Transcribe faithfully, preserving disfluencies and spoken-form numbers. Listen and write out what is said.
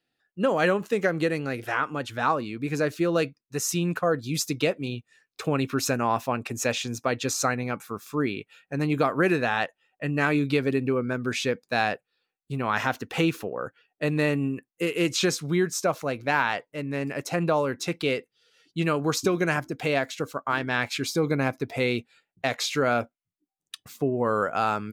no, I don't think I'm getting like that much value, because I feel like the Scene card used to get me twenty percent off on concessions by just signing up for free. And then you got rid of that. And now you give it into a membership that, you know, I have to pay for. And then it, it's just weird stuff like that. And then a ten dollars ticket, you know, we're still going to have to pay extra for IMAX. You're still going to have to pay extra for, um,